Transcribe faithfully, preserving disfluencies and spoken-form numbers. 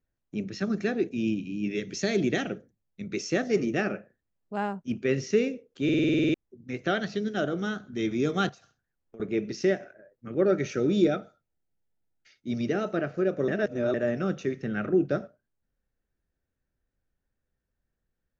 Y empecé muy claro y, y de, empecé a delirar, empecé a delirar. Wow. Y pensé que me estaban haciendo una broma de videomatch, porque empecé a, me acuerdo que llovía y miraba para afuera por la ventana, era de noche, viste, en la ruta.